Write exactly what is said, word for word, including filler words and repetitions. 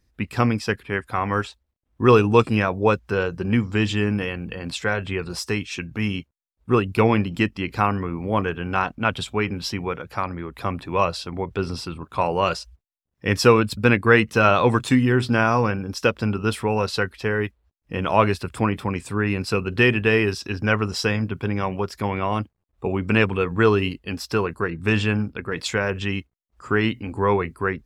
becoming Secretary of Commerce, really looking at what the, the new vision and, and strategy of the state should be, really going to get the economy we wanted and not, not just waiting to see what economy would come to us and what businesses would call us. And so it's been a great uh, over two years now and, and stepped into this role as Secretary in August of twenty twenty-three. And so the day-to-day is is never the same depending on what's going on, but we've been able to really instill a great vision, a great strategy, create and grow a great